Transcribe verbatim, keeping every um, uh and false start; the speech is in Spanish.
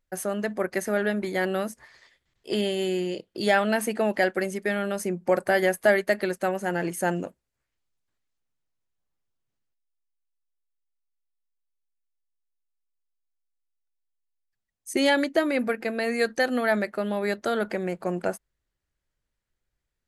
razón de por qué se vuelven villanos y, y aún así como que al principio no nos importa, ya hasta ahorita que lo estamos analizando. Sí, a mí también, porque me dio ternura, me conmovió todo lo que me contaste.